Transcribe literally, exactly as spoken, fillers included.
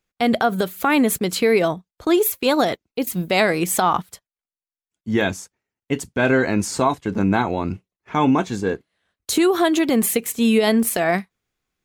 and of the finest material. Please feel it. It's very soft. Yes, it's better and softer than that one. How much is it? two hundred sixty yuan, sir.